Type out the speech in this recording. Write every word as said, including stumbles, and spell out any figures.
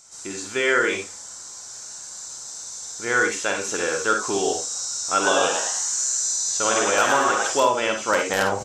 is very, very sensitive. They're cool. I love it. So anyway, I'm on like twelve amps right now.